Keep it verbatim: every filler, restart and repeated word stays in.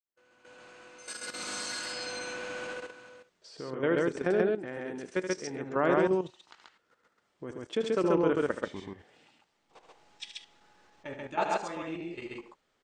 So there's the tenon, and it fits in the bridle with, with just a little bit of friction. And that's why you need a